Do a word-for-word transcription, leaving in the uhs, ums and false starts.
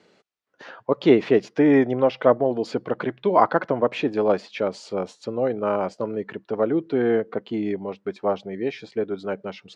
Окей, Федь, ты немножко обмолвился про крипту. А как там вообще дела сейчас э, с ценой на основные криптовалюты? Какие, может быть, важные вещи следует знать нашим